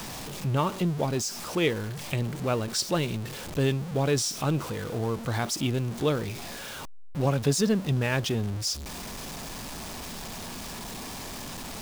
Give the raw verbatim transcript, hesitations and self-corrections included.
not in what is clear and well explained, but in what is unclear or perhaps even blurry. What a visitant imagines